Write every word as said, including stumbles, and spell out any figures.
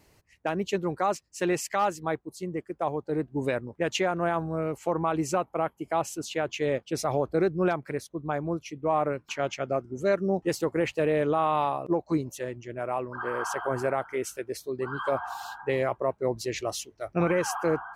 dar nici într-un caz să le scazi mai puțin decât a hotărât guvernul. De aceea noi am formalizat practic astăzi ceea ce, ce s-a hotărât, nu le-am crescut mai mult, ci doar ceea ce a dat guvernul. Este o creștere la locuințe în general, unde se considera că este destul de mică, de aproape optzeci la sută. În rest,